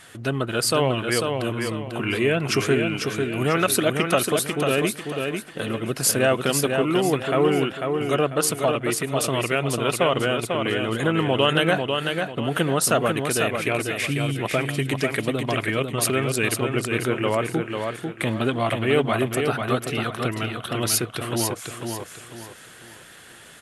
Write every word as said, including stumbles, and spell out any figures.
قدام مدرسة وعربية قدام كلية، نشوف ال... نشوف ال... ونعمل نفس الأكل بتاع الفاست فود عادي، الوجبات السريعة والكلام ده كله، ونحاول نجرب بس في عربيتين، مثلا عربية عند المدرسة وعربية عند الكلية. لو لقينا إن الموضوع نجح ممكن نوسع بعد كده. يعني في عربية في مطاعم كتير جدا كان بدأ بعربيات، مثلا زي ريبوبليك برجر لو عارفه، كان بدأ بعربية وبعدين فتح دلوقتي أكتر من خمس ست فروع.